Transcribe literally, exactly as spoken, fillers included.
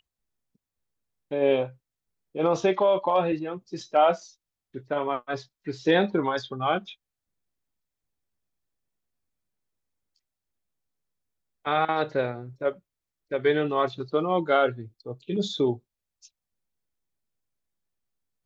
É, eu não sei qual, qual a região que tu estás. Tu está mais para o centro, mais para o norte? Ah, tá, tá, tá bem no norte. Eu tô no Algarve. Tô aqui no sul.